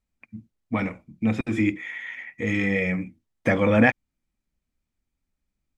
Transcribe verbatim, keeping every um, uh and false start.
Bueno, no sé si eh, te acordarás